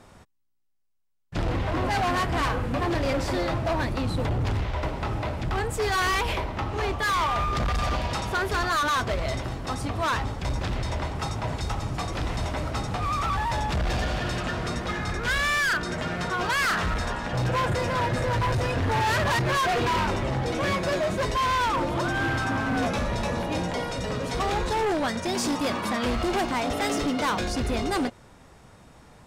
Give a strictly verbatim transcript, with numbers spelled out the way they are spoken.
在瓦拉卡，他们连吃都很艺术，闻起来味道酸酸辣辣的耶，好奇怪。妈，好辣！这是一个人吃的东西，果然很特别。你看这是什么？周五晚间十点，三立都会台三十频道，世界那么。